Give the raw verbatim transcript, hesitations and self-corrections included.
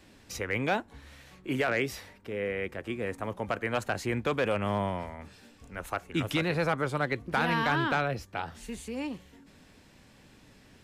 se venga. Y ya veis que, que aquí que estamos compartiendo hasta asiento, pero no, no es fácil. ¿Y no es quién fácil. Es esa persona que tan ya. encantada está? Sí, sí.